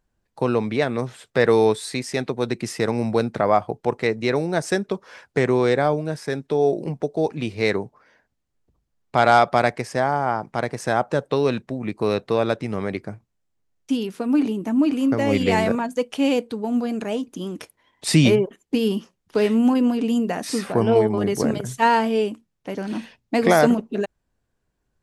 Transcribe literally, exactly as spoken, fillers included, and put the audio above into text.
colombianos, pero sí siento pues de que hicieron un buen trabajo, porque dieron un acento, pero era un acento un poco ligero para, para que sea, para que se adapte a todo el público de toda Latinoamérica. Sí, fue muy linda, muy Fue linda muy y linda. además de que tuvo un buen rating. Eh, Sí, sí, fue muy, muy linda, sus fue muy, muy valores, su buena. mensaje, pero no, me gustó Claro. mucho.